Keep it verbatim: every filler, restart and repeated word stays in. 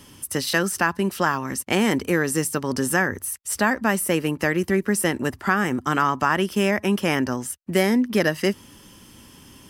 to show-stopping flowers and irresistible desserts. Start by saving thirty-three percent with Prime on all body care and candles. Then get a fifty